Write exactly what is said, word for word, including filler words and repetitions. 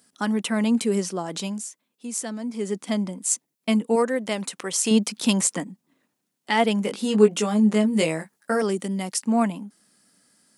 On returning to his lodgings, he summoned his attendants and ordered them to proceed to Kingston, adding that he would join them there early the next morning.